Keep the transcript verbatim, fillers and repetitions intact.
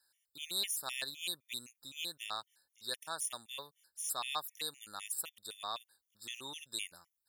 इन्हें सारी विनतियों का यथासंभव साफ ते मुनासिब जवाब जरूर देना।